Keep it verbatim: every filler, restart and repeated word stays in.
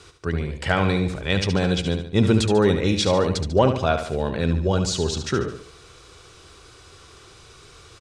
bringing accounting, financial management, inventory, and H R into one platform and one source of truth.